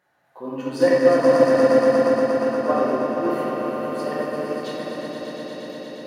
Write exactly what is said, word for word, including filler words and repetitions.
Con Giuseppe Giuseppe